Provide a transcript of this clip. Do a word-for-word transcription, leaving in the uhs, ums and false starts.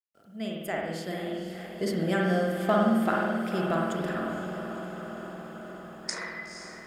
内在的声音，有什么样的方法可以帮助他们？